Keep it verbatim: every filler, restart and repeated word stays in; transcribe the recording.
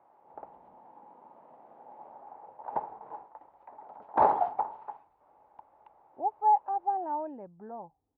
Woƒe aʋalawo le blɔ.